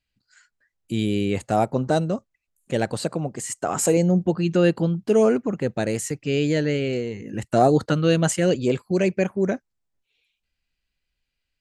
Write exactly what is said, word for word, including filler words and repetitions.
y estaba contando que la cosa como que se estaba saliendo un poquito de control porque parece que ella le, le estaba gustando demasiado y él jura y perjura